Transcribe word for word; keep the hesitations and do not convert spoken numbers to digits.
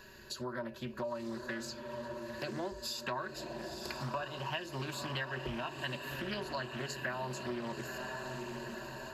So we're going to keep going with this. It won't start, but it has loosened everything up, and it feels like this balance wheel is